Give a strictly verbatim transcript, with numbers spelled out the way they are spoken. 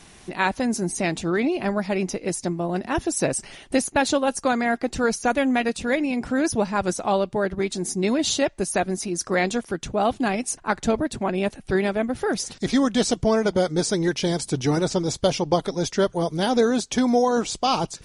Athens and Santorini, and we're heading to Istanbul and Ephesus. This special Let's Go America Tour Southern Mediterranean cruise will have us all aboard Regent's newest ship, the Seven Seas Grandeur, for twelve nights, October twentieth through November first. If you were disappointed about missing your chance to join us on the special bucket list trip, well, now there is two more spots.